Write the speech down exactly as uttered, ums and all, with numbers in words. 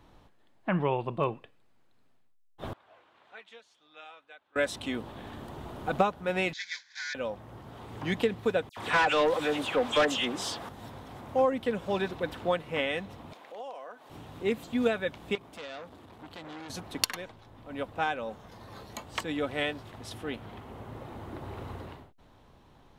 and roll the boat. I just love that rescue. About managing your paddle. You can put a paddle underneath your bungees, or you can hold it with one hand, or if you have a pigtail, you can use it to clip on your paddle so your hand is free.